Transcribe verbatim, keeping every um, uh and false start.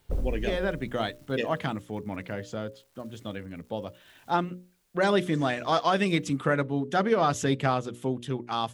what a go. Yeah, that'd be great. But yeah. I can't afford Monaco, so it's, I'm just not even going to bother. Um, Rally Finland, I, I think it's incredible. W R C cars at full tilt are